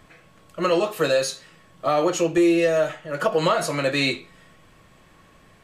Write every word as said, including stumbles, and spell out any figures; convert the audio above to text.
I'm going to look for this, uh, which will be uh, in a couple months. I'm going to be